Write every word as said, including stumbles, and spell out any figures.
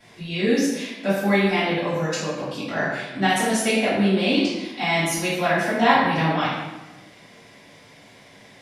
use before you hand it over to a bookkeeper. And that's a mistake that we made, and we've learned from that. We don't want